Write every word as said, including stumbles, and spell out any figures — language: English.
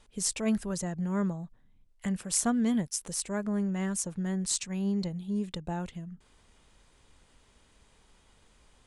His strength was abnormal, and for some minutes the struggling mass of men strained and heaved about him.